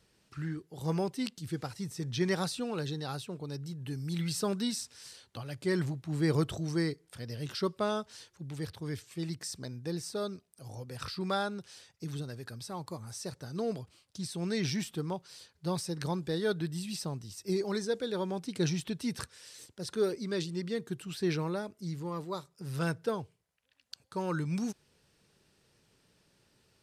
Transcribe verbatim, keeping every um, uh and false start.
plus romantique, qui fait partie de cette génération, la génération qu'on a dite de mille huit cent dix, dans laquelle vous pouvez retrouver Frédéric Chopin, vous pouvez retrouver Félix Mendelssohn, Robert Schumann, et vous en avez comme ça encore un certain nombre qui sont nés justement dans cette grande période de dix-huit cent dix. Et on les appelle les romantiques à juste titre, parce que imaginez bien que tous ces gens-là, ils vont avoir vingt ans quand le mouvement